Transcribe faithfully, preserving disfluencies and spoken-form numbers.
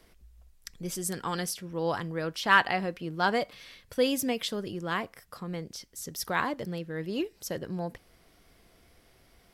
This is an honest, raw, and real chat. I hope you love it. Please make sure that you like, comment, subscribe, and leave a review so that more people